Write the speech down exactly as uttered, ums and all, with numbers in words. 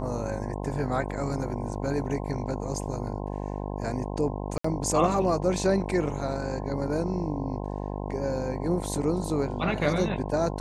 آه، يعني متفق معاك قوي. انا بالنسبه لي بريكنج باد اصلا ال- يعني التوب، فاهم؟ بصراحه ما اه اقدرش انكر ه- جمدان جيم اوف ثرونز وانا والحتت كمان. بتاعته